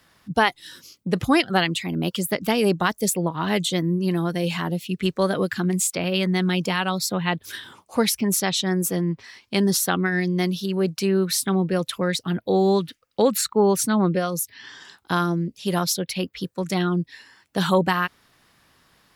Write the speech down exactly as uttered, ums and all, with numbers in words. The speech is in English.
But the point that I'm trying to make is that they, they bought this lodge and, you know, they had a few people that would come and stay. And then my dad also had horse concessions and in the summer. And then he would do snowmobile tours on old, old school snowmobiles. Um, he'd also take people down the Hoback.